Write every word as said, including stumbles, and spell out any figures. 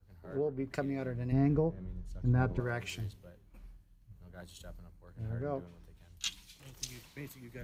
We'll be coming out at an angle I mean, in that direction. Days, but you know, guys just stepping up, working there hard, we go. Doing what they can. I think you, basically you got